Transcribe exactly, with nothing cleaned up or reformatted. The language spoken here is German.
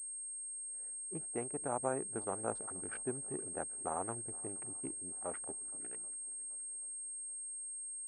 Ich denke dabei besonders an bestimmte in der Planung befindliche Infrastrukturen.